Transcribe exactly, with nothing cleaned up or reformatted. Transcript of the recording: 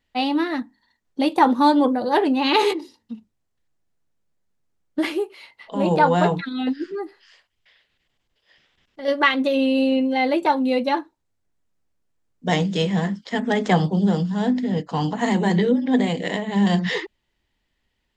Em á, lấy chồng hơn một nửa rồi nha. lấy lấy Oh chồng quá wow. trời. Ừ, bạn chị là lấy chồng nhiều chưa? Bạn chị hả? Chắc lấy chồng cũng gần hết rồi, còn có hai ba đứa nó đang ở